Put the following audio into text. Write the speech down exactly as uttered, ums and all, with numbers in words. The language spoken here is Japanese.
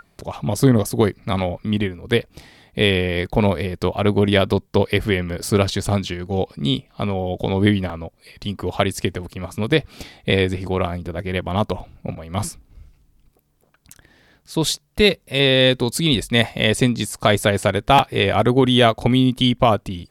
とか、まあそういうのがすごい、あの、見れるので、えー、この、えっと、アルゴリア .fm スラッシュさんじゅうご に、あの、このウェビナーのリンクを貼り付けておきますので、えー、ぜひご覧いただければなと思います。そして、えっと、次にですね、えー、先日開催された、えー、アルゴリアコミュニティパーティー